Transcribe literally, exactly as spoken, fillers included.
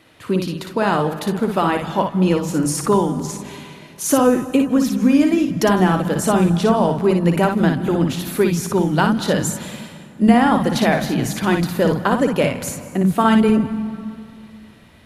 twenty twelve to provide hot meals in schools. So it was really done out of its own job when the government launched free school lunches. Now the charity is trying to fill other gaps and finding